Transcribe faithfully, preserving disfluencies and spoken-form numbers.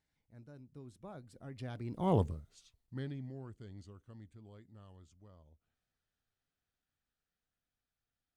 And then those bugs are jabbing all of us. Many more things are coming to light now as well.